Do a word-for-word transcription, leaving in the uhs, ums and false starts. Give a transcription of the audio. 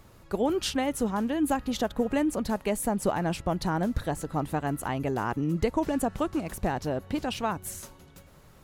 Grund, schnell zu handeln, sagt die Stadt Koblenz und hat gestern zu einer spontanen Pressekonferenz eingeladen. Der Koblenzer Brückenexperte Peter Schwarz.